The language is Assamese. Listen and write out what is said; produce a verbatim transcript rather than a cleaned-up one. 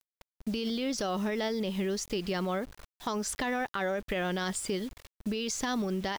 দিল্লীৰ জৱাহৰলাল নেহৰু ষ্টেডিয়ামৰ সংস্কাৰৰ আঁৰৰ প্ৰেৰণা আছিল বিৰছা মুণ্ডা